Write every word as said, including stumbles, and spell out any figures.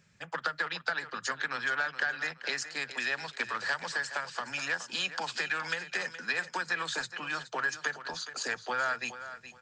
Importante ahorita la instrucción que nos dio el alcalde es que cuidemos, que protejamos a estas familias y posteriormente, después de los estudios por expertos, se pueda